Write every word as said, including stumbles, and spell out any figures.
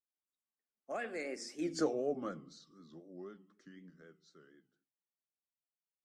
Always heed the omens, the old king had said.